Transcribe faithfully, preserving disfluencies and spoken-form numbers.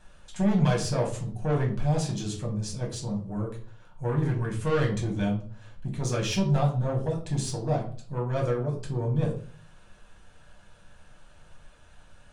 restrain myself from quoting passages from this excellent work, or even referring to them, because I should not know what to select, or rather what to omit.